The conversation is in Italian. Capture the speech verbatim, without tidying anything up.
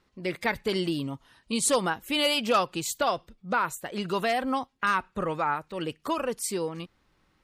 del cartellino. Insomma, fine dei giochi, stop, basta. Il governo ha approvato le correzioni